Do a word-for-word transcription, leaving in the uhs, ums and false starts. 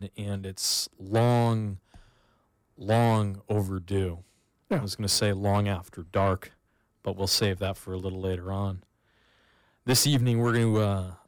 and it's long, long overdue. Yeah. I was going to say long after dark, but we'll save that for a little later on. This evening, we're going to uh,